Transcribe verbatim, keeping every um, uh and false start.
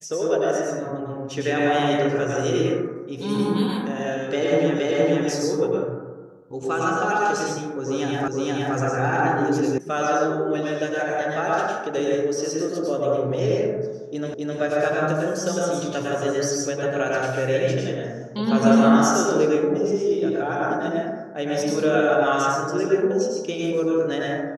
pessoa, né? Se não, não tiver amanhã aí para fazer, enfim, uhum. é, pede, pede minha pessoa, ou faz a parte, assim, cozinha, cozinha, faz a carne, você faz o molho da carne à parte, que daí vocês todos podem comer, e não, e não vai ficar muita função, assim, de estar tá fazendo cinquenta pratos diferentes, né? Uhum. Faz a massa, os legumes e a carne, né? Aí mistura a massa com os legumes, e quem for, né,